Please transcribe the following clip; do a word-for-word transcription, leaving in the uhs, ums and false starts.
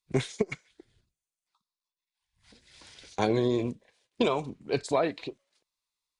I mean, you know, it's like